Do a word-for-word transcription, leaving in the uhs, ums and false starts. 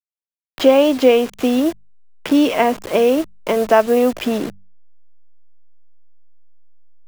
J J C, P S A, and W P.